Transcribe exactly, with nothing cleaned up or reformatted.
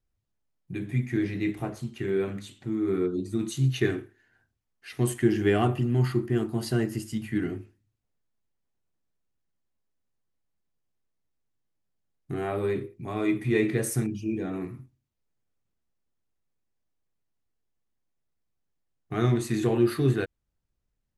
Depuis que j'ai des pratiques euh, un petit peu euh, exotiques, je pense que je vais rapidement choper un cancer des testicules. Ah ouais. Ah, et puis avec la cinq G là. Ah non, mais c'est ce genre de choses là.